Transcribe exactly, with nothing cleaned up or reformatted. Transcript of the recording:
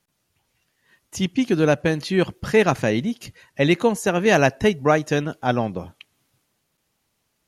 Typique de la peinture pré-raphaélique, elle est conservée à la Tate Britain à Londres.